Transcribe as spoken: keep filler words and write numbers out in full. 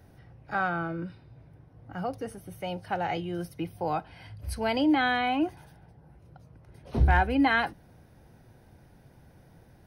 um I hope this is the same color I used before. twenty-nine, probably not.